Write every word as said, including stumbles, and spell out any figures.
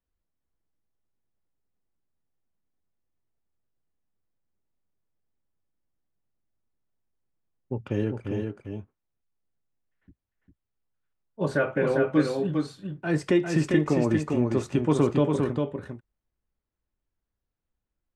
Ok, ok, Ok. ok. O sea, O pero sea, pues pero y- pues y- ah, es que ah, es que existen como existen como distintos tipos, distintos sobre todo, tipos, por sobre ejemplo, todo, por ejemplo.